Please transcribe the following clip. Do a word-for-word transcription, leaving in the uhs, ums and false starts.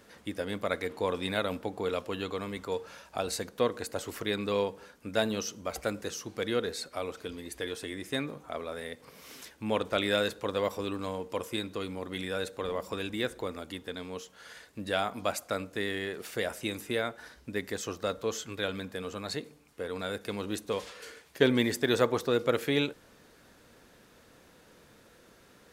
y también para que coordinara un poco el apoyo económico al sector que está sufriendo daños bastante superiores a los que el Ministerio sigue diciendo. Habla de mortalidades por debajo del uno por ciento y morbilidades por debajo del diez por ciento, cuando aquí tenemos ya bastante fehaciencia de que esos datos realmente no son así. Pero una vez que hemos visto que el Ministerio se ha puesto de perfil,